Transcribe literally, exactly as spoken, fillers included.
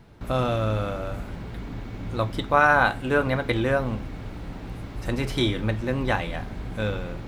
เออเราคิดว่าเรื่องนี้มันเป็นเรื่องเซนซิทีฟมันเป็นเรื่องใหญ่อ่ะเออ